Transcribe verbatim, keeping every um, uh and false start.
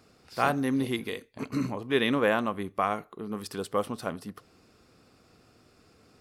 Der er den nemlig helt galt. Ja. Og så bliver det endnu værre, når vi bare når vi stiller spørgsmålstegn ved de